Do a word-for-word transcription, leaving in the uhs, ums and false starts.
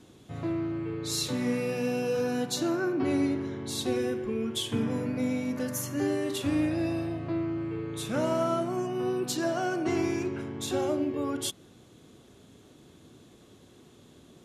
写着你，写不出你的词句，唱着你，唱不出。